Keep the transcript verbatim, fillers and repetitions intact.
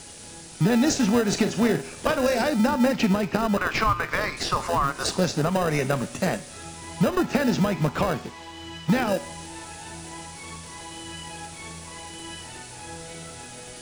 Then this is where this gets weird. By the way, I have not mentioned Mike Tomlin or Sean McVay so far on this list, and I'm already at number ten. Number ten is Mike McCarthy. Now,